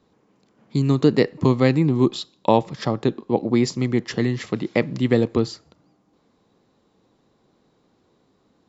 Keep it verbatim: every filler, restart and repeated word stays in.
he noted that providing the routes of sheltered walkways may be a challenge for the app developers